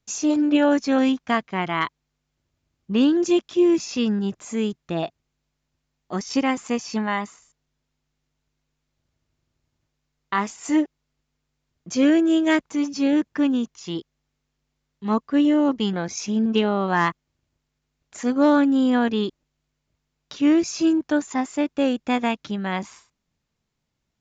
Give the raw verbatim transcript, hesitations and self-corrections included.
診療所以下から臨時休診についてお知らせします。明日じゅうにがつじゅうくにち木曜日の診療は都合により休診とさせていただきます。